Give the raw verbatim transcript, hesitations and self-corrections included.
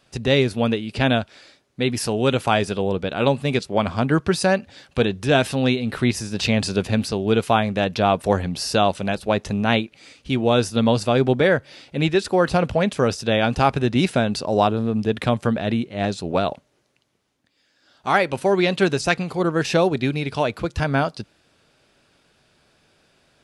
today is one that you kind of maybe solidifies it a little bit. I don't think it's one hundred percent, but it definitely increases the chances of him solidifying that job for himself, and that's why tonight he was the most valuable Bear. And he did score a ton of points for us today. On top of the defense, a lot of them did come from Eddie as well. All right, before we enter the second quarter of our show, we do need to call a quick timeout to